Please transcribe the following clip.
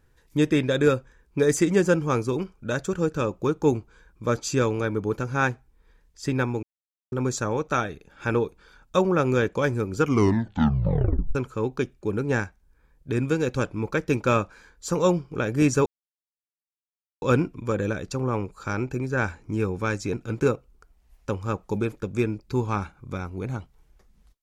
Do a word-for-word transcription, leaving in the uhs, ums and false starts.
Như tin đã đưa, nghệ sĩ nhân dân Hoàng Dũng đã trút hơi thở cuối cùng vào chiều ngày mười bốn tháng hai. Sinh năm một nghìn chín trăm năm mươi sáu tại Hà Nội, ông là người có ảnh hưởng rất lớn từ sân khấu kịch của nước nhà. Đến với nghệ thuật một cách tình cờ, song ông lại ghi dấu ấn và để lại trong lòng khán thính giả nhiều vai diễn ấn tượng. Tổng hợp của biên tập viên Thu Hòa và Nguyễn Hằng.